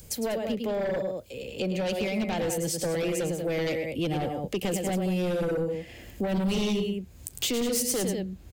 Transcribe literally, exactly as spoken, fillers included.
what, what people enjoy hearing about is the stories of where, you know, because when you, when we choose to